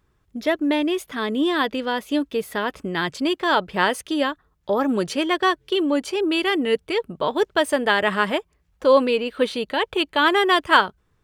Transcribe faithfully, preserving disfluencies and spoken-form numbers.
जब मैंने स्थानीय आदिवासियों के साथ नाचने का अभ्यास किया और मुझे लगा कि मुझे मेरा नृत्य बहुत पसंद आ रहा है तो मेरी खुशी का ठिकाना न था।